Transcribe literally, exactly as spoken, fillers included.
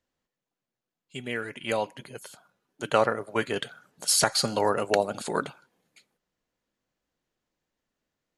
He married Ealdgyth, the daughter of Wigod, the Saxon lord of Wallingford.